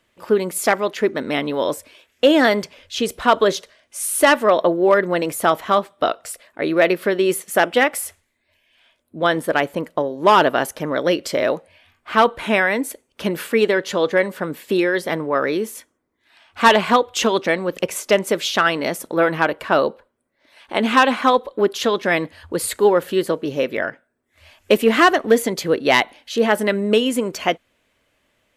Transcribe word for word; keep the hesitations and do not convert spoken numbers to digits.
including several treatment manuals, and she's published several award-winning self-help books. Are you ready for these subjects? Ones that I think a lot of us can relate to. How parents can free their children from fears and worries. How to help children with extensive shyness learn how to cope. And how to help with children with school refusal behavior. If you haven't listened to it yet, she has an amazing TED